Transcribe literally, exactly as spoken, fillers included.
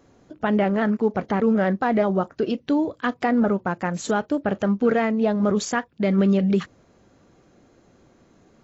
Pandanganku pertarungan pada waktu itu akan merupakan suatu pertempuran yang merusak dan menyedih.